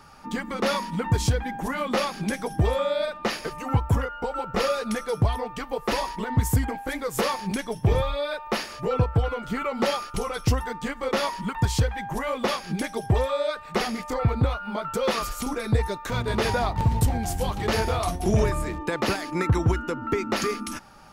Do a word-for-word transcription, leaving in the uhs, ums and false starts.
Give it up, lift the Chevy grill up, nigga, what? If you a Crip or a Blood, nigga, I don't give a fuck. Let me see them fingers up, nigga, what? Roll up on them, hit them up, pull that trigger, give it up, lift the Chevy grill up, nigga, what? Got me throwing up my dubs, who that nigga cutting it up, Tunes fucking it up. Who is it? That black nigga with the big dick?